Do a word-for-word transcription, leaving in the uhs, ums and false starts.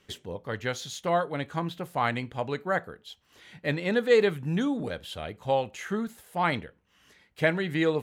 Facebook are just a start when it comes to finding public records. An innovative new website called Truth Finder can reveal